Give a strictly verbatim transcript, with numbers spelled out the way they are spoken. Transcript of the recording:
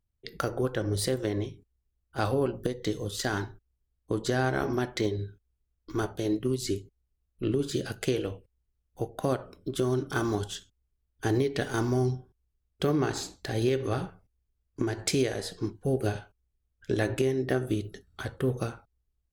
Kaguta Museveni ahol Betty Ochan Ojara Martin Mapinduzi Lucy Akelo Okot John Amos Anita Among Thomas Tayeba Mathias Mpuga Lagen David Atuka